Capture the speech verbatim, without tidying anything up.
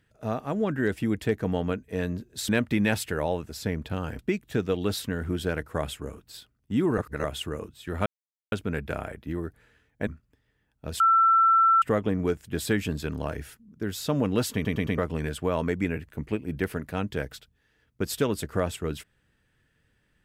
Uh, I wonder if you would take a moment and an empty nester all at the same time. Speak to the listener who's at a crossroads. You were at a crossroads. Your husband had died. You were and, uh, struggling with decisions in life. There's someone listening struggling as well, maybe in a completely different context, but still it's a crossroads.